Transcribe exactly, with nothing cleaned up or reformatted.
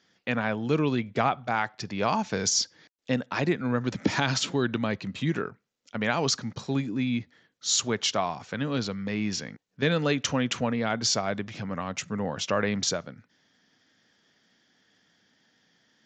And I literally got back to the office and I didn't remember the password to my computer. I mean, I was completely switched off and it was amazing. Then in late twenty twenty, I decided to become an entrepreneur, start AIM seven.